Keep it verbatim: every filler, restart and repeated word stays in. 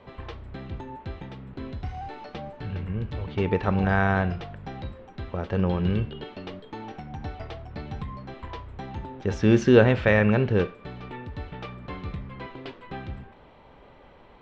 โอเคไปทำงานกวาดถนนจะซื้อเสื้อให้แฟนงั้นเถอะ